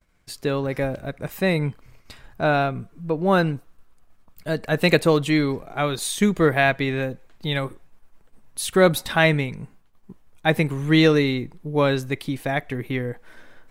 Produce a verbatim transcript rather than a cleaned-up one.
still like a, a, a thing. Um, but one, I, I think I told you I was super happy that, you know, Scrubs' timing, I think, really was the key factor here.